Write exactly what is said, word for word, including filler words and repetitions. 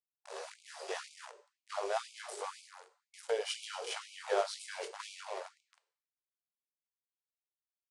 Yeah. Well, now you've, uh, you finished, uh, showing you guys, you finished putting on